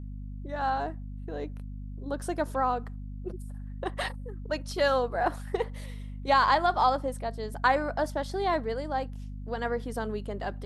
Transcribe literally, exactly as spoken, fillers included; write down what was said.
Yeah, he like looks like a frog. Like chill, bro. Yeah, I love all of his sketches. I especially I really like whenever he's on Weekend Update.